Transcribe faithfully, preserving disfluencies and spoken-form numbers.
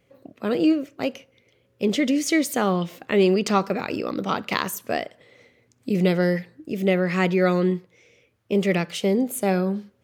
why don't you like introduce yourself? I mean, we talk about you on the podcast, but you've never, you've never had your own introduction. So